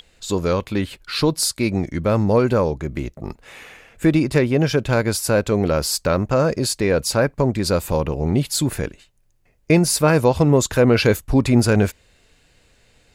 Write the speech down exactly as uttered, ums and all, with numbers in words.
so wörtlich Schutz gegenüber Moldau gebeten. Für die italienische Tageszeitung La Stampa ist der Zeitpunkt dieser Forderung nicht zufällig. In zwei Wochen muss Kreml-Chef Putin seine